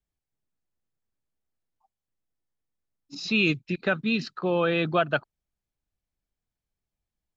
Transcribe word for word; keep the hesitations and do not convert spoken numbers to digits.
Sì, ti capisco e guarda,